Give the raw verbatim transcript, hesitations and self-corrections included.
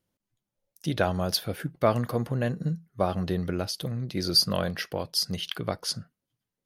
Die damals verfügbaren Komponenten waren den Belastungen dieses neuen Sports nicht gewachsen.